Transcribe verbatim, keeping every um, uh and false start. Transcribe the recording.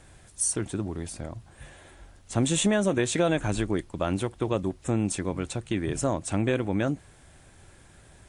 있을지도 모르겠어요. 잠시 쉬면서 내 시간을 가지고 있고 만족도가 높은 직업을 찾기 위해서 장비를 보면